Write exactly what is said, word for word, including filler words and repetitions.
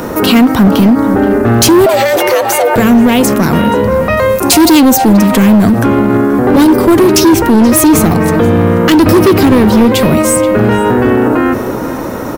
canned pumpkin, two and a half cups of brown rice flour, two tablespoons of dry milk, one quarter teaspoon of sea salt, and a cookie cutter of your choice.